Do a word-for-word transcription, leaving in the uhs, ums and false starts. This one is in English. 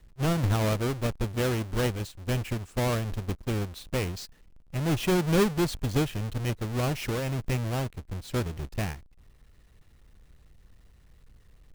None, however, but the very bravest ventured far into the cleared space, and they showed no disposition to make a rush or anything like a concerted attack.